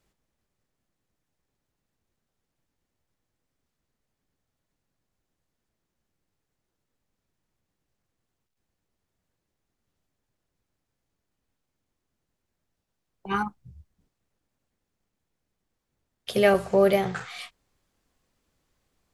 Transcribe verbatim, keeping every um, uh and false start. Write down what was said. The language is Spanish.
Wow, qué locura.